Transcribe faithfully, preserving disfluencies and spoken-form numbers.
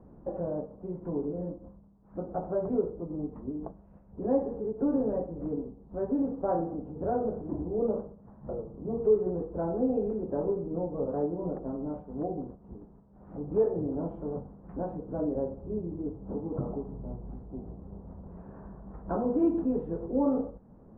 Эта территория отводилась под музей. И на эту территорию, на эту землю свозились памятники из разных регионов, ну, той или иной страны или того или иного района там, нашей области, губернии нашего, нашей с вами России или другой какой-то там республики. А музей Кижи, он